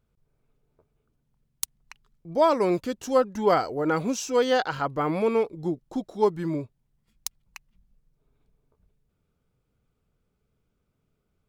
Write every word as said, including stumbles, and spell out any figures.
Bɔɔlo nketewa du a wɔn ahosuo yɛ ahabammono gu kukuo bi mu.